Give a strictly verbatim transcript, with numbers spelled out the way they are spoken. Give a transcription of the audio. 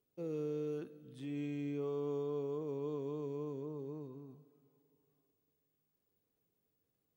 जियो।